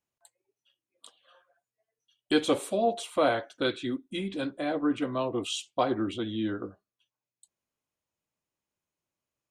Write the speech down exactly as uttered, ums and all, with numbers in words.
It's a false fact that you eat an average amount of spiders a year.